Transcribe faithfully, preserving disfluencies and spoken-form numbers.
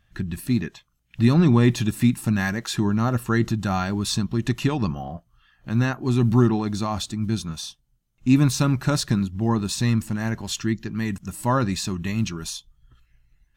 could defeat it. The only way to defeat fanatics who were not afraid to die was simply to kill them all, and that was a brutal, exhausting business. Even some Cuskins bore the same fanatical streak that made the Farthy so dangerous.